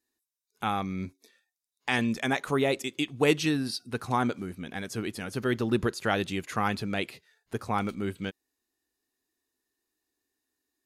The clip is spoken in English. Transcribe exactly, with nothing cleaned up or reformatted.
Um, and and that creates it, it wedges the climate movement, and it's a it's, you know, it's a very deliberate strategy of trying to make the climate movement